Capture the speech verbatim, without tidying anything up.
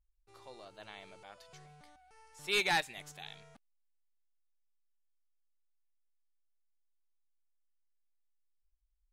cola that I am about to drink. See you guys next time.